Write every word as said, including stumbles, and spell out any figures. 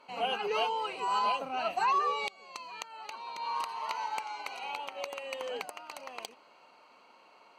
Lui!